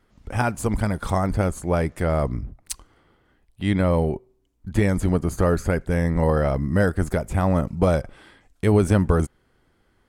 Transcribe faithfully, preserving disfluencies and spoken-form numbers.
had some kind of contest like, um, you know, Dancing with the Stars type thing or uh, America's Got Talent, but it was in Brazil.